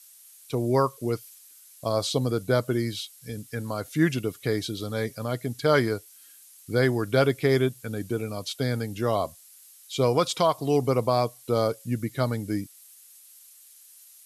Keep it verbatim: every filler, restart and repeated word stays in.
to work with uh, some of the deputies in, in my fugitive cases. And they, and I can tell you, they were dedicated and they did an outstanding job. So let's talk a little bit about uh, you becoming the